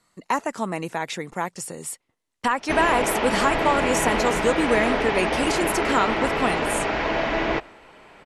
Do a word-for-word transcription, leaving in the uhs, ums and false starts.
ethical manufacturing practices. Pack your bags with high-quality essentials you'll be wearing for vacations to come with Quince.